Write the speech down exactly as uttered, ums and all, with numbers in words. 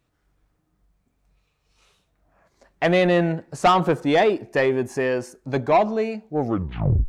And then in Psalm fifty-eight, David says, the godly will rejoice.